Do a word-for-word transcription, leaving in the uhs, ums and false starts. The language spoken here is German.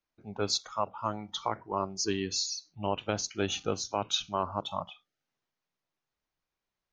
des Trabhang-Tragwan-Sees nordwestlich des Wat Mahathat.